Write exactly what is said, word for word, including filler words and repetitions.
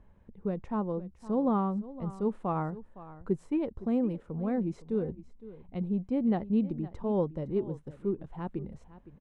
who had traveled so long and so far, could see it plainly from where he stood, and he did not need to be told that it was the fruit of happiness.